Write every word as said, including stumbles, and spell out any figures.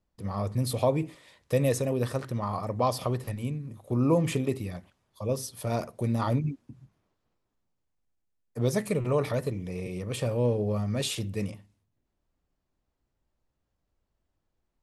مع اتنين صحابي. تانية ثانوي دخلت مع أربعة صحابي تانيين كلهم شلتي يعني. خلاص فكنا عاملين. بذاكر اللي هو الحاجات اللي يا باشا هو هو ماشي الدنيا.